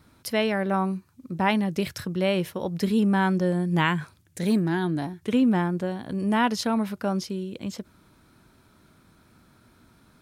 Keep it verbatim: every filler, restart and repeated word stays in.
twee jaar lang bijna dicht gebleven op drie maanden na. Drie maanden? Drie maanden na de zomervakantie in september.